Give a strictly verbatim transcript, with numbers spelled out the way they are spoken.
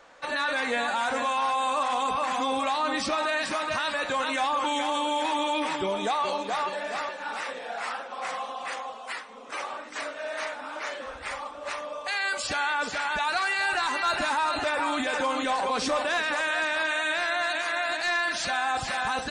نوه ارباب نورانی شده همه دنیا بود دنیا بود امشب درای رحمت حق به روی دنیا شده